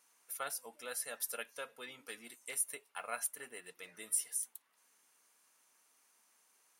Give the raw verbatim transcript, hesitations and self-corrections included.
Una interfaz o clase abstracta puede impedir este arrastre de dependencias.